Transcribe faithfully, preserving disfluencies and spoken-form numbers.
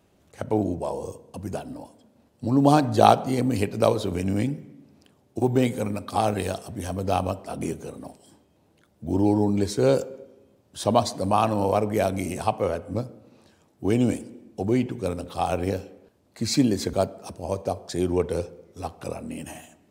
කැප වූ බව අපි දන්නවා. මුළු මහත් ජාතියේම හෙට දවස වෙනුවෙන් ඔබ මේ කරන කාර්යය අපි හැමදාමත් අගය කරනවා. ගුරුවරුන් ලෙස සමස්ත මානව වර්ගයාගේ යහපැවැත්ම වෙනුවෙන් ඔබ ඊට කරන කාර්ය කිසි ලෙසකත් අපහොතක් සේරුවට ලක් කරන්නේ නැහැ.